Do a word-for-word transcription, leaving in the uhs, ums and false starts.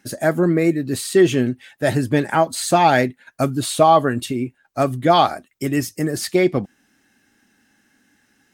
has ever made a decision that has been outside of the sovereignty of God. It is inescapable.